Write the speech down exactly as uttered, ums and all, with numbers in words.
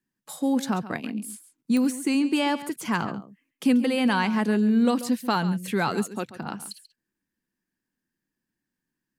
Port our brains. You will soon be able to tell Kimberly and I had a lot of fun throughout this podcast.